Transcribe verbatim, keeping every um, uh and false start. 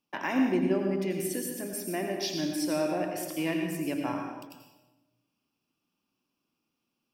Einbindung mit dem Systems Management Server ist realisierbar.